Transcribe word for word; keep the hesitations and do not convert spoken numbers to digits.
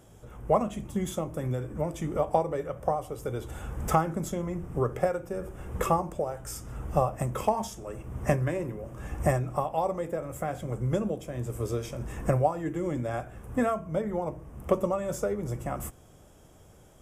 Why don't you do something that, why don't you automate a process that is time-consuming, repetitive, complex, uh, and costly, and manual, and uh, automate that in a fashion with minimal change of physician. And while you're doing that, you know, maybe you want to put the money in a savings account.